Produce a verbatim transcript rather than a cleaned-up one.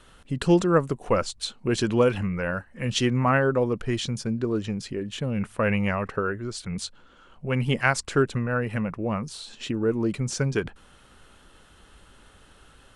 He told her of the quests which had led him there, and she admired all the patience and diligence he had shown in finding out her existence. When he asked her to marry him at once, she readily consented.